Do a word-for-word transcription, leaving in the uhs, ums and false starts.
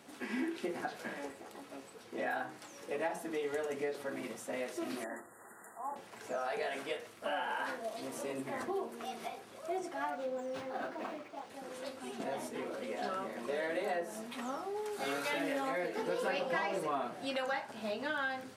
yeah. yeah, it has to be really good for me to say it's in here. So I gotta get uh, this in here. There's gotta be one in there. Okay. Let's see what we got here. There it is. Oh, there it is. It looks like a pollywog. You know what? Hang on.